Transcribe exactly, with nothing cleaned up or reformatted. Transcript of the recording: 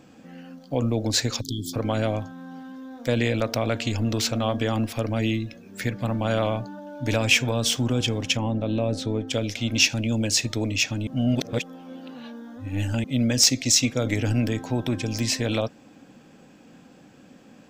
और लोगों से ख़ताब फरमाया। पहले अल्लाह ताला की हम्द व सना बयान फरमाई, फिर फरमाया बिलाशुबा सूरज और चाँद अल्लाह अज़्ज़ व जल की निशानियों में से दो निशानी, इनमें से किसी का गिरहन देखो तो जल्दी से अल्लाह